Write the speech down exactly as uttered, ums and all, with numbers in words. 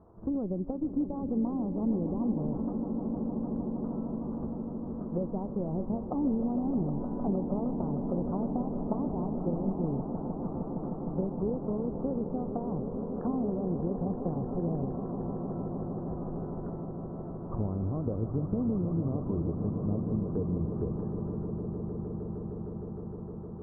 Fewer than thirty-two thousand miles on the odometer. This Acura has had only one owner, and it qualifies for the Carfax buyback guarantee. This vehicle is sure to sell fast. Call and arrange your test drive today. Klein Honda has been family owned and operated since nineteen seventy-six.